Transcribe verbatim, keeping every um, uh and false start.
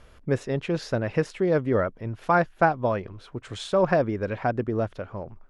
Miss Inches sent a history of Europe in five fat volumes, which were so heavy that it had to be left at home.